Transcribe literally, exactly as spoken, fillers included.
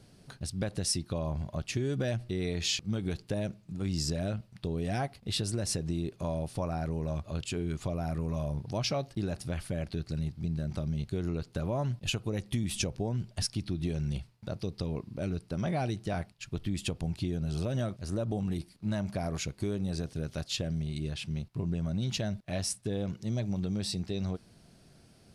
Ezt beteszik a, a csőbe, és mögötte vízzel tolják, és ez leszedi a faláról, a, a cső faláról a vasat, illetve fertőtlenít mindent, ami körülötte van, és akkor egy tűzcsapon ez ki tud jönni. Tehát ott, ahol előtte megállítják, és akkor tűzcsapon kijön ez az anyag, ez lebomlik, nem káros a környezetre, tehát semmi ilyesmi probléma nincsen. Ezt én megmondom őszintén, hogy